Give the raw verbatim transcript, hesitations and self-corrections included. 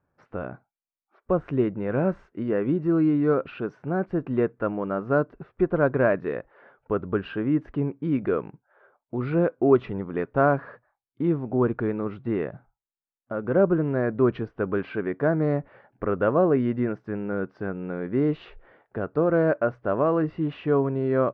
В последний раз я видел ее шестнадцать лет тому назад в Петрограде под большевистским игом, уже очень в летах и в горькой нужде. Ограбленная дочисто большевиками, продавала единственную ценную вещь, которая оставалась еще у нее